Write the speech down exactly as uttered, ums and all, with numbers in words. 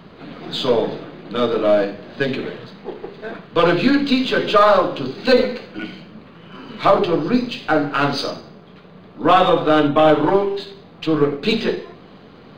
So, now that I think of it. But if you teach a child to think how to reach an answer, rather than by rote to repeat it